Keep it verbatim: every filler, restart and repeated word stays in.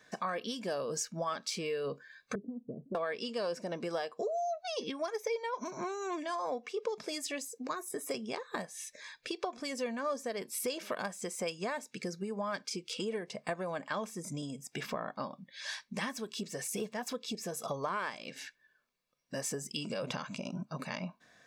our egos want to protect us. So our ego is going to be like, oh, wait, you want to say no? Mm-mm, no. People pleaser wants to say yes. People pleaser knows that it's safe for us to say yes because we want to cater to everyone else's needs before our own. That's what keeps us safe. That's what keeps us alive. This is ego talking, okay?